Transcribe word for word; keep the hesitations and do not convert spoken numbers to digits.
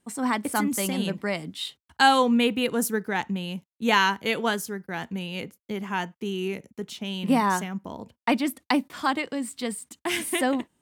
Also had it's something insane. In the bridge. Oh, maybe it was Regret Me. Yeah, it was Regret Me. It it had the the chain yeah. sampled. I just I thought it was just so